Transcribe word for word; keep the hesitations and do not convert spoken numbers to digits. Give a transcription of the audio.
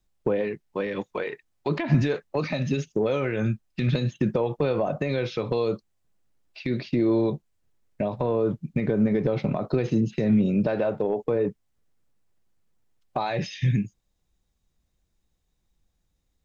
会，我也会。我感觉，我感觉所有人青春期都会吧。那个时候，Q Q，然后那个那个叫什么个性签名，大家都会发一些